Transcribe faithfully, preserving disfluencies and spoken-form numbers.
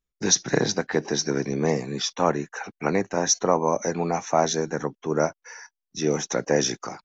Després d'aquest esdeveniment històric, el planeta es troba en una fase de ruptura geoestratègica.